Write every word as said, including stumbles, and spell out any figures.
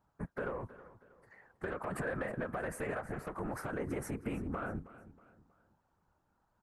Pero, pero cónchale, me, me parece gracioso cómo sale Jesse Pinkman.